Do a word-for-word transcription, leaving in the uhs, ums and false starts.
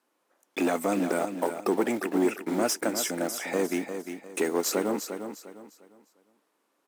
La banda optó por incluir más canciones heavy que gozaron